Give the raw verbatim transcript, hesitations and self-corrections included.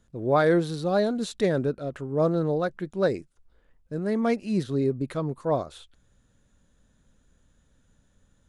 The wires, as I understand it, are to run an electric lathe, and they might easily have become crossed.